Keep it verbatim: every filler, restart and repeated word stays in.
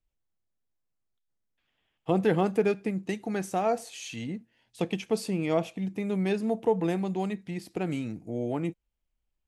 Hunter x Hunter eu tentei começar a assistir, só que, tipo assim, eu acho que ele tem o mesmo problema do One Piece pra mim. O One